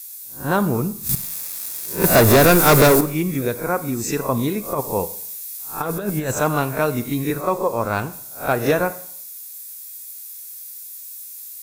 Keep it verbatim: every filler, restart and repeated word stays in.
Namun, ajaran Abauddin juga kerap diusir pemilik toko. Abah biasa mangkal di pinggir toko orang, tak jarak